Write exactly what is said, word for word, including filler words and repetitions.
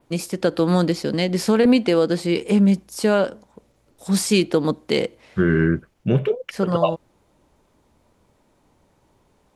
にしてたと思うんですよね。で、それ見て私、え、めっちゃ欲しいと思って、へえ。もともとその、